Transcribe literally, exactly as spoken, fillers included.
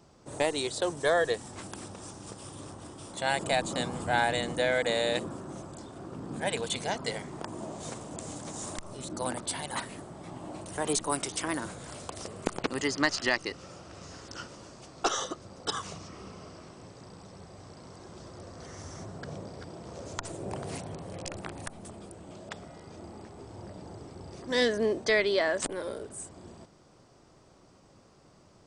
Betty, you're so dirty. Trying to catch him riding dirty. Freddy, what you got there? He's going to China. Freddy's going to China with his Mets jacket. His dirty ass nose.